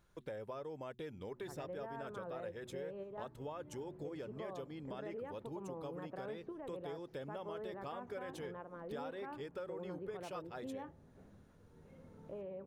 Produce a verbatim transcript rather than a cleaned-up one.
તહેવારો માટે નોટિસ આપ્યા વિના જતા રહે છે અથવા જો કોઈ અન્ય જમીન માલિક વધુ ચૂકવણી કરે તો તેઓ તેમના માટે કામ કરે છે, ત્યારે ખેતરોની ઉપેક્ષા થાય છે.